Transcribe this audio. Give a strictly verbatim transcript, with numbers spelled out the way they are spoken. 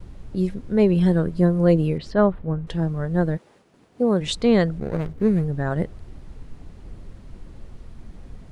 You've maybe had a young lady yourself one time or another. You'll understand what I'm feeling about it.